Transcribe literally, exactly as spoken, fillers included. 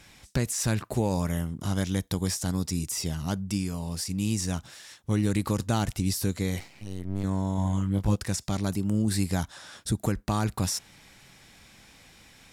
Spezza il cuore aver letto questa notizia. Addio Sinisa, voglio ricordarti, visto che il mio, il mio podcast parla di musica, su quel palco